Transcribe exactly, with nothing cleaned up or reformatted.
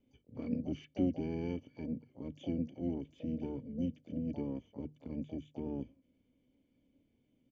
Wann bist du da und was sind eure Ziele? Mitglieder, was Ganzes da?